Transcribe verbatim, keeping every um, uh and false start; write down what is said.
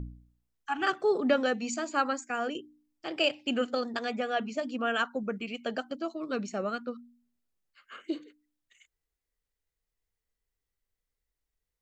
Karena aku udah nggak bisa sama sekali, kan kayak tidur telentang aja nggak bisa, gimana aku berdiri tegak itu aku nggak bisa banget tuh.